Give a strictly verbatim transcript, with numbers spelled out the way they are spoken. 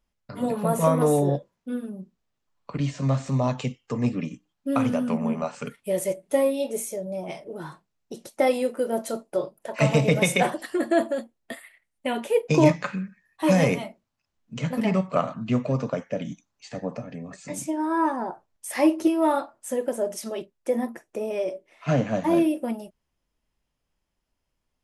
なので、もうま本当すます。あの、うん。クリスマスマーケット巡り、うんありだとうんうん。思います。いや、絶対いいですよね。うわ、行きたい欲がちょっと高まりました。でも結え、構、逆、はいははい。いはい。なんか、逆にどっか旅行とか行ったりしたことあります？私は、最近は、それこそ私も行ってなくて、はいはいはい。最後に